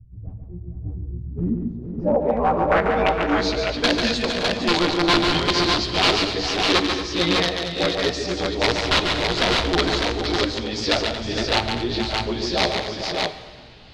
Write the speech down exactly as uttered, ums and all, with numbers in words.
Policial, policial, policial, policial.